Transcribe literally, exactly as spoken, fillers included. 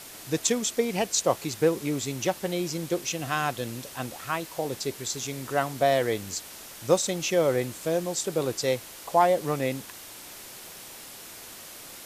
The two-speed headstock is built using Japanese induction hardened and high-quality precision ground bearings, thus ensuring thermal stability, quiet running